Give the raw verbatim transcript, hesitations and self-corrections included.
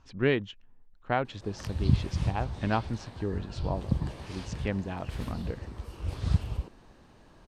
This bridge crouches this sagacious cat and often secures a swallow that it skims out from under.